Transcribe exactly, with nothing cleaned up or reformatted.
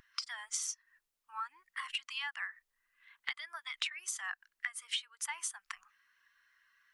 us, one after the other, and then looked at Teresa as if she would say something.